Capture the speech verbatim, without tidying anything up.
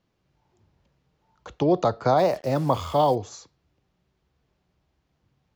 кто такая эмма хаус